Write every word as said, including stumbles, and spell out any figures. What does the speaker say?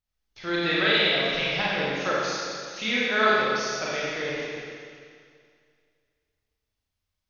Through the reign of King Henry the First, few earldoms have been created.